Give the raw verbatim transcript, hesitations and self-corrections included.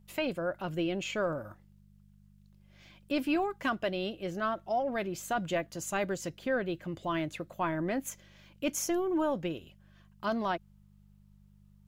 favor of the insurer. If your company is not already subject to cybersecurity compliance requirements, it soon will be. Unlike